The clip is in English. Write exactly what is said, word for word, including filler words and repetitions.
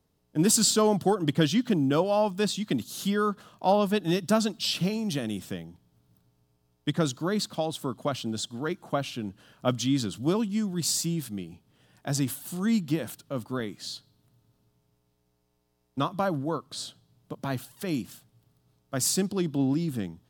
And this is so important because you can know all of this, you can hear all of it, and it doesn't change anything. Because grace calls for a question, this great question of Jesus. Will you receive me as a free gift of grace? Not by works, but by faith, by simply believing